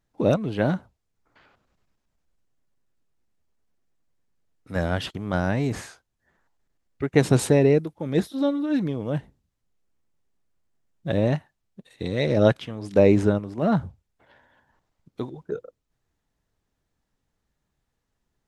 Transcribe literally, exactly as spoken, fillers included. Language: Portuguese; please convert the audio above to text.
Anos já? Não, acho que mais. Porque essa série é do começo dos anos dois mil, não é? É, é, ela tinha uns dez anos lá. Eu-